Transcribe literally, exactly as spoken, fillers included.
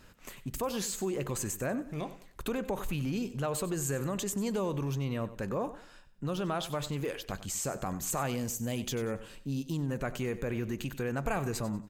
I tworzysz swój ekosystem, no. który po chwili dla osoby z zewnątrz jest nie do odróżnienia od tego, no, że masz właśnie, wiesz, taki tam Science, Nature i inne takie periodyki, które naprawdę są